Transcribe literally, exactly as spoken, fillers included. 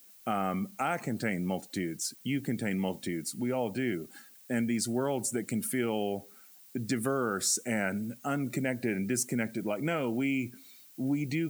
Um, I contain multitudes. You contain multitudes. We all do. And these worlds that can feel diverse and unconnected and disconnected, like, no, we we do